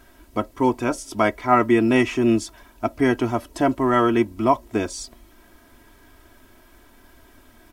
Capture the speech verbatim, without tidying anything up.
but protests by Caribbean nations appear to have temporarily blocked this.